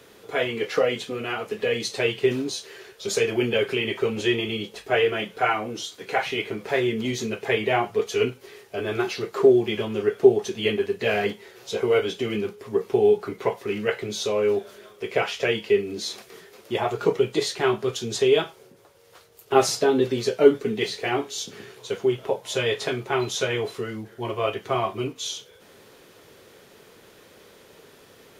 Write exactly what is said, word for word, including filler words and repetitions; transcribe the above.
paying a tradesman out of the day's take-ins. So say the window cleaner comes in and you need to pay him eight pounds, the cashier can pay him using the paid out button, and then that's recorded on the report at the end of the day, so whoever's doing the report can properly reconcile the cash take-ins. You have a couple of discount buttons here. As standard, these are open discounts, so if we pop, say, a ten pound sale through one of our departments,